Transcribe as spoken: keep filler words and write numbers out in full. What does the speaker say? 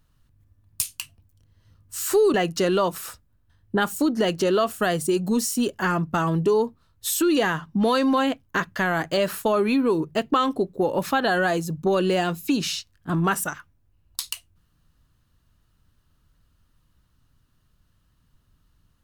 Food like jollof na food like jollof rice, egusi and poundo, suya, moi moi, akara, ẹ̀fọ́ rírò, ẹ̀pánkòkò, ofada rice, bole and fish and masa.